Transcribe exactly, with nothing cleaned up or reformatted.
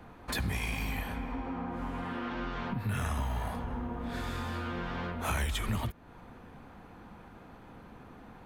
to me. No, I do not